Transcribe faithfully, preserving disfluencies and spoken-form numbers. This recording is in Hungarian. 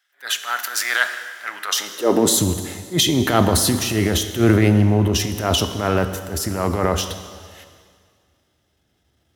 Test pártvezére elutasítja a bosszút, és inkább a szükséges törvényi módosítások mellett teszi le a garast.